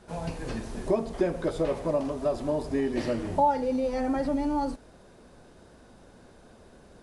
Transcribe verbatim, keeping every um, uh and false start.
Quanto tempo que a senhora ficou nas mãos deles ali? Olha, ele era mais ou menos umas